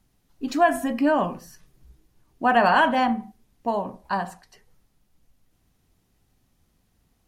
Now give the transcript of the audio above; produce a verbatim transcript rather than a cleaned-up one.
It was the girls. "What about them?" Paul asked.